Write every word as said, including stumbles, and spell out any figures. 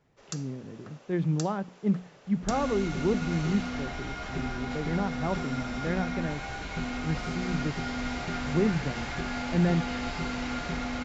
community. There's a lot, in, you probably would be useful to this community, but you're not helping them. They're not going to receive this wisdom and then